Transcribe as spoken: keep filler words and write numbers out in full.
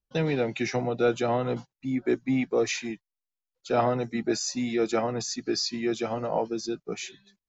نمیدم که شما در جهان بی به بی باشید، جهان بی به سی یا جهان سی به سی یا جهان آ به زد باشید.